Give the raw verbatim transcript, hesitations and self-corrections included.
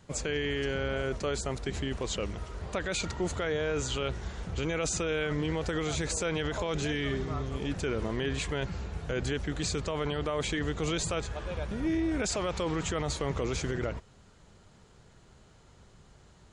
Więcej to jest nam w tej chwili potrzebne. Taka siatkówka jest, że, że nieraz mimo tego, że się chce, nie wychodzi i tyle. No, mieliśmy dwie piłki setowe, nie udało się ich wykorzystać i Resowia to obróciła na swoją korzyść i wygrali.